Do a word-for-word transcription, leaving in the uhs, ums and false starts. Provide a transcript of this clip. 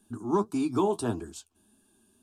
rookie goaltenders.